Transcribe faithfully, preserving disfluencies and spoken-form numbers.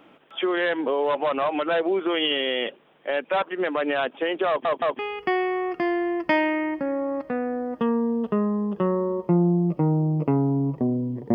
ချိုးရဲဟိုပေါ့နော်မလိုက်ဘူးဆိုရင်အဲတပ်ပြမယ်ဘာညာချင်းချောက်ခောက်ခောက်